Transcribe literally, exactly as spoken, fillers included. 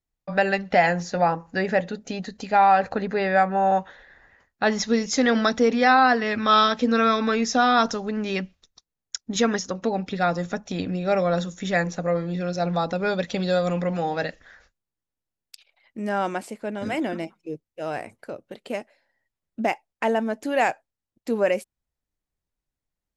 bello intenso, va. Dovevi fare tutti, tutti i calcoli, poi avevamo a disposizione un materiale, ma che non avevamo mai usato, quindi diciamo è stato un po' complicato. Infatti mi ricordo con la sufficienza proprio mi sono salvata, proprio perché mi dovevano promuovere. No, ma secondo me non è giusto, ecco, perché, beh, alla matura tu vorresti